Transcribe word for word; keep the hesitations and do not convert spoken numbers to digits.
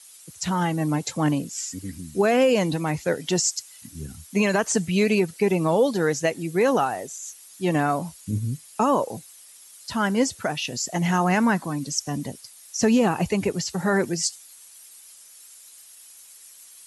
time in my twenties, mm-hmm. way into my thirties. Just, yeah. you know, that's the beauty of getting older, is that you realize, you know, mm-hmm. oh, time is precious, and how am I going to spend it? So yeah, I think it was for her, it was